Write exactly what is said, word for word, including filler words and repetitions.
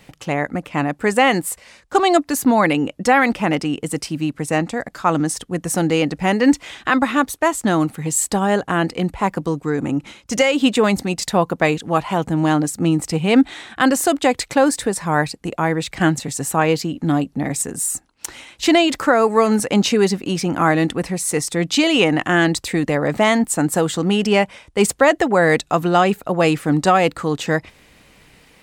Claire McKenna presents. Coming up this morning, Darren Kennedy is a T V presenter, a columnist with the Sunday Independent, and perhaps best known for his style and impeccable grooming. Today he joins me to talk about what health and wellness means to him and a subject close to his heart, the Irish Cancer Society night nurses. Sinead Crowe runs Intuitive Eating Ireland with her sister Gillian, and through their events and social media, they spread the word of life away from diet culture